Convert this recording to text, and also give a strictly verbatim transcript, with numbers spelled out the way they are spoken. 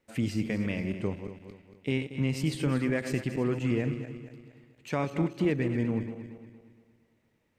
fisica in merito. E ne esistono diverse tipologie? Ciao a tutti e benvenuti.